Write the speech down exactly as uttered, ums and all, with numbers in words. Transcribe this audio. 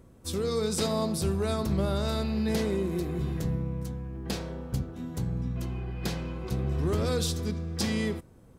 Threw his arms around my knee, brushed the tears